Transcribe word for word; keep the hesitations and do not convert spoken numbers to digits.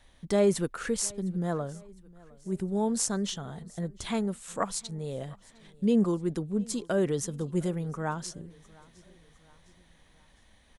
Days were crisp and mellow, with warm sunshine and a tang of frost in the air, mingled with the woodsy odours of the withering grasses.